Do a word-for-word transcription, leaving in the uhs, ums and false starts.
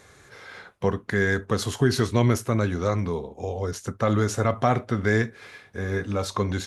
porque pues sus juicios no me están ayudando o este tal vez era parte de eh, las condiciones